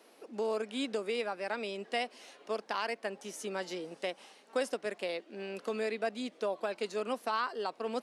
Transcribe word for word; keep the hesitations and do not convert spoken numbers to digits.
Borghi doveva veramente portare tantissima gente. Questo perché, come ho ribadito qualche giorno fa, la promozione